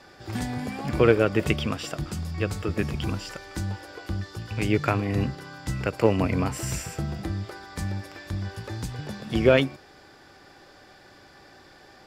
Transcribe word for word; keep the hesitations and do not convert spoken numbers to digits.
これが出てきました。やっと出てきました。床面だと思います。意外